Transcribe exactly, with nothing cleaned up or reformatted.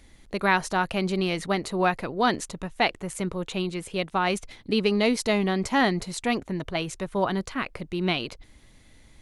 The Graustark engineers went to work at once to perfect the simple changes he advised, leaving no stone unturned to strengthen the place before an attack could be made.